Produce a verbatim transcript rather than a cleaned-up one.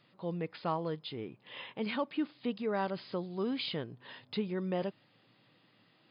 mixology and help you figure out a solution to your medical